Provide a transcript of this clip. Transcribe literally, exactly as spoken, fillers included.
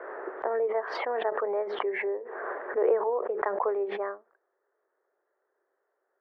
Dans les versions japonaises du jeu, le héros est un collégien.